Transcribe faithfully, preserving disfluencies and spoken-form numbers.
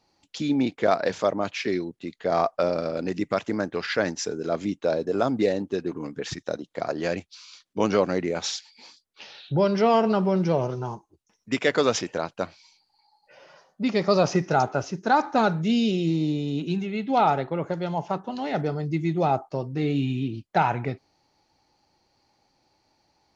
chimica e farmaceutica eh, nel Dipartimento Scienze della Vita e dell'Ambiente dell'Università di Cagliari. Buongiorno Elias. Buongiorno, buongiorno. Di che cosa si tratta? Di che cosa si tratta? Si tratta di individuare quello che abbiamo fatto noi. Abbiamo individuato dei target